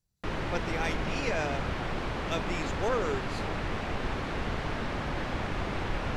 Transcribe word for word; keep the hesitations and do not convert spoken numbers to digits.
But the idea of these words